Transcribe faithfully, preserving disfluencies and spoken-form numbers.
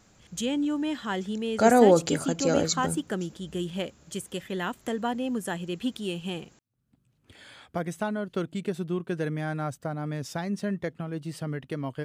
JNU में हाल ही में research की सीटों में खासी कमी की गई है, जिसके खिलाफ तलबा ने मुजाहिरे भी किए हैं। पाकिस्तान और तुर्की के सदूर के दरमियान आस्ताना में साइंस एंड टेक्नोलॉजी समिट के मौके